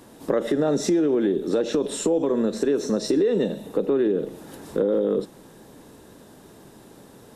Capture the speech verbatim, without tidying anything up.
профинансировали за счет собранных средств населения, которые... Э,